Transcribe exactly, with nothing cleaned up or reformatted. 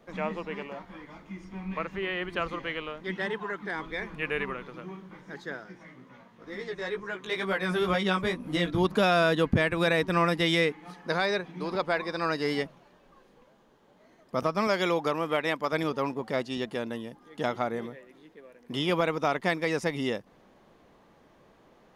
चार सौ रुपये किलो है। बर्फ़ी है, ये भी चार सौ रुपये किलो है। ये डेयरी प्रोडक्ट है आपके? ये डेयरी प्रोडक्ट है सर। अच्छा, देखिए डेयरी प्रोडक्ट लेके बैठे हैं सभी भाई यहाँ पे। ये दूध का जो फैट वगैरह इतना होना चाहिए, दिखा इधर दूध का फैट कितना होना चाहिए। पता तो नहीं लगे, लोग घर में बैठे हैं, पता नहीं होता उनको क्या चीज़ है क्या नहीं है, क्या खा रहे हैं। घी के बारे में बता रखा है इनका, जैसा घी है।